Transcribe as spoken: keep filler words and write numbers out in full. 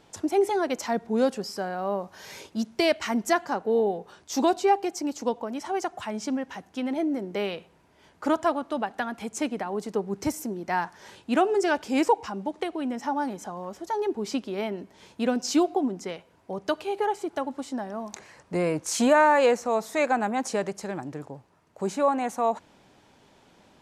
참 생생하게 잘 보여줬어요. 이때 반짝하고 주거 취약계층의 주거권이 사회적 관심을 받기는 했는데 그렇다고 또 마땅한 대책이 나오지도 못했습니다. 이런 문제가 계속 반복되고 있는 상황에서 소장님 보시기엔 이런 지옥고 문제 어떻게 해결할 수 있다고 보시나요? 네, 지하에서 수해가 나면 지하 대책을 만들고 고시원에서